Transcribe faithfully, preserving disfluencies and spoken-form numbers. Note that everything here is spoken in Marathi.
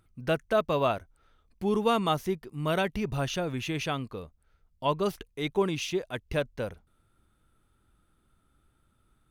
दत्ता पवार, पूर्वा मासिक मराठी भाषा विशेषांक ऑगस्ट एकोणीसशे अठ्ठ्यात्तर.